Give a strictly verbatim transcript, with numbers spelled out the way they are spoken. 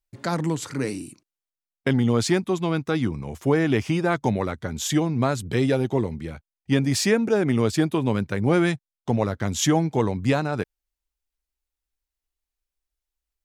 Carlos Rey. En mil novecientos noventa y uno fue elegida como la canción más bella de Colombia y en diciembre de mil novecientos noventa y nueve como la canción colombiana de